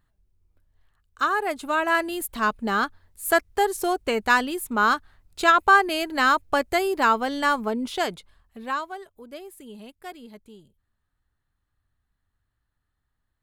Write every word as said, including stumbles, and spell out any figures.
આ રજવાડાની સ્થાપના સત્તરસો તેતાલીસમાં ચાંપાનેરના પતઈ રાવલના વંશજ રાવલ ઉદયસિંહે કરી હતી.